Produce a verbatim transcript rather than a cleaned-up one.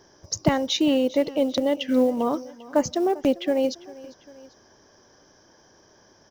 Substantiated internet rumor, customer patronage